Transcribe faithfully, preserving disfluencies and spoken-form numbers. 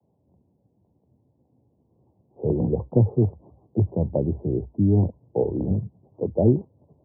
Según los casos, esta aparece vestida o bien total